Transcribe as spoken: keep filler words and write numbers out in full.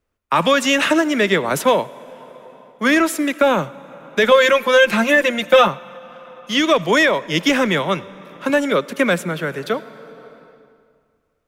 아버지인 하나님에게 와서 왜 이렇습니까? 내가 왜 이런 고난을 당해야 됩니까? 이유가 뭐예요? 얘기하면 하나님이 어떻게 말씀하셔야 되죠?